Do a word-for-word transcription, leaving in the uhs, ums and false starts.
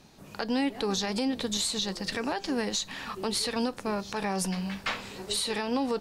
Одно и то же, один и тот же сюжет отрабатываешь, он все равно по- по-разному. Все равно вот